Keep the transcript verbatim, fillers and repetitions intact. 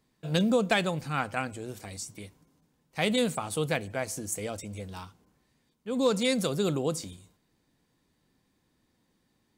能够带动它的当然就是台积电。台积电法说在礼拜四，谁要今天拉？如果今天走这个逻辑，